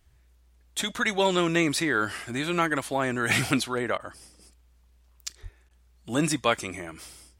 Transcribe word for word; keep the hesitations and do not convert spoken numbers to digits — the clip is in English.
Two pretty well-known names here. These are not going to fly under anyone's radar. Lindsey Buckingham.